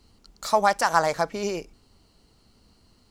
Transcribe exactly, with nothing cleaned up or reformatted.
เขาวัดจากอะไรครับพี่